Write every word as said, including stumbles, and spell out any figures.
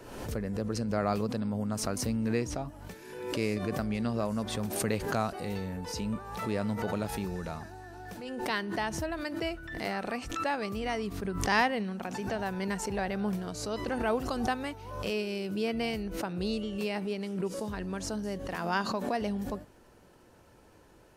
Diferente de presentar algo, tenemos una salsa inglesa que, que también nos da una opción fresca eh, sin cuidando un poco la figura. Me encanta, solamente eh, resta venir a disfrutar en un ratito, también así lo haremos nosotros. Raúl, contame, eh, vienen familias, vienen grupos, almuerzos de trabajo, ¿cuál es un poco?